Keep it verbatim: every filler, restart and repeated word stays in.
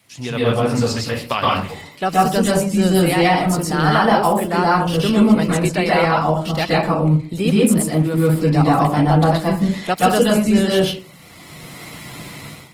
Jederweise ist das recht beeindruckend. Glaubst du, dass, dass diese sehr emotionale, aufgeladene Stimmung, ich meine, es geht da ja auch noch stärker um Lebensentwürfe, die da aufeinandertreffen, glaubst du, dass diese